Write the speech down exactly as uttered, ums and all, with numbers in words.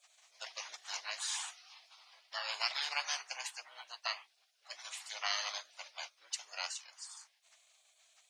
te permitieras navegar libremente en este mundo tan congestionado de la internet. Muchas gracias.